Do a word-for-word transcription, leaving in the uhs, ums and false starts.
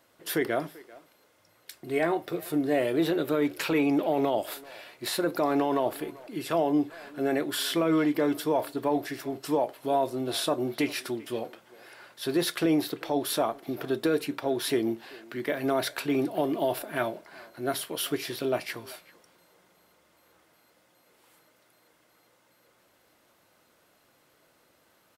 trigger, the output from there isn't a very clean on-off. Instead of going on-off, it, it's on and then it will slowly go to off. The voltage will drop rather than the sudden digital drop. So this cleans the pulse up. You can put a dirty pulse in, but you get a nice clean on-off out, and that's what switches the latch off.